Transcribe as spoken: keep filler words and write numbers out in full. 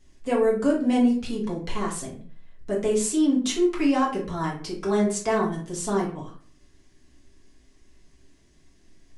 There were a good many people passing, but they seemed too preoccupied to glance down at the sidewalk.